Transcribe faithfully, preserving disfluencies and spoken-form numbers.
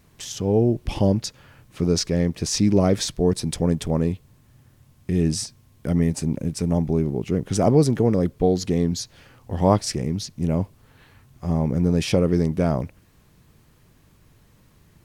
so pumped for this game. To see live sports in twenty twenty is, I mean, it's an it's an unbelievable dream, because I wasn't going to like Bulls games or Hawks games, you know, um, and then they shut everything down.